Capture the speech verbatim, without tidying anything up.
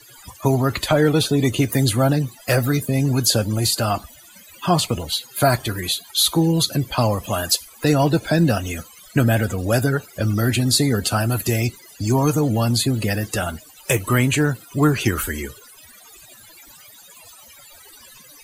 who work tirelessly to keep things running, everything would suddenly stop. Hospitals, factories, schools, and power plants, they all depend on you. No matter the weather, emergency, or time of day, you're the ones who get it done. At Grainger, we're here for you.